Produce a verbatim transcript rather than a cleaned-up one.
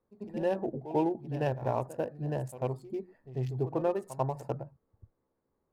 jiného úkolu, jiné práce, jiné starosti, než zdokonalit sama sebe.